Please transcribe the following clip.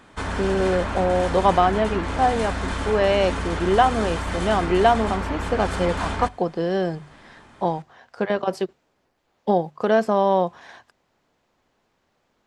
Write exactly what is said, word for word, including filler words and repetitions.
그 어 "너가 만약에 이탈리아 북부의 그 밀라노에 있으면" 밀라노랑 스위스가 제일 가깝거든. 어 그래 가지 어 그래서